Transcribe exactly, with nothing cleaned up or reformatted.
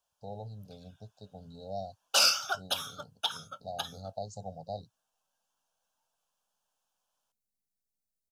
todos los ingredientes que conlleva eh, eh, la bandeja paisa como tal.